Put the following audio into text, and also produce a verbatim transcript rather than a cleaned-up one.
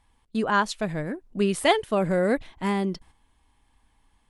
You asked for her, we sent for her, and